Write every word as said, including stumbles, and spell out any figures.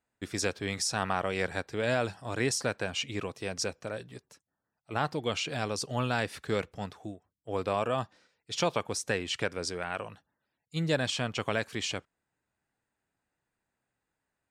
Fizetőink számára érhető el a részletes írott jegyzettel együtt. Látogass el az onlifekör pont hu oldalra, és csatlakozz te is kedvező áron. Ingyenesen csak a legfrissebb